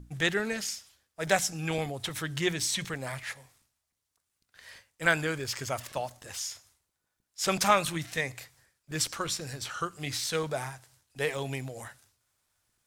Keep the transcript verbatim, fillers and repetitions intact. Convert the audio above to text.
bitterness, like that's normal. To forgive is supernatural. And I know this because I've thought this. Sometimes we think this person has hurt me so bad, they owe me more.